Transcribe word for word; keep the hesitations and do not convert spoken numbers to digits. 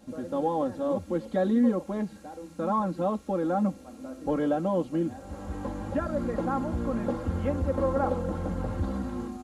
Estamos avanzados. Pues qué alivio, pues. Estar avanzados por el ano. Por el ano dos mil. Ya regresamos con el siguiente programa.